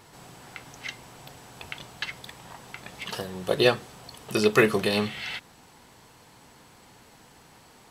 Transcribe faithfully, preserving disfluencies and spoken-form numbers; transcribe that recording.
Um, but yeah, this is a pretty cool game.